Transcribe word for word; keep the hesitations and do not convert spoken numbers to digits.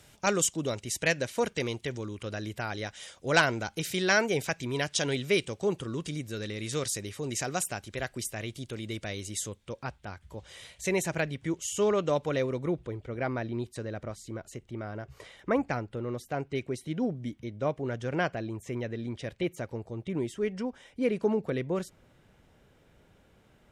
allo scudo antispread fortemente voluto dall'Italia. Olanda e Finlandia infatti minacciano il veto contro l'utilizzo delle risorse dei fondi salva stati per acquistare i titoli dei paesi sotto attacco. Se ne saprà di più solo dopo l'Eurogruppo, in programma all'inizio della prossima settimana. Ma intanto, nonostante questi dubbi e dopo una giornata all'insegna dell'incertezza con continui su e giù, ieri comunque le borse